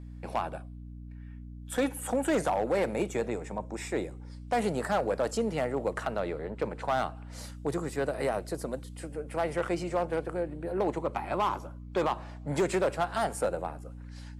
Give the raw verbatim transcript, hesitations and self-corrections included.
化的。所以从最早我也没觉得有什么不适应，但是你看我到今天，如果看到有人这么穿啊，我就会觉得，哎呀，这怎么这这穿一身黑西装，这这个露出个白袜子，对吧？你就知道穿暗色的袜子。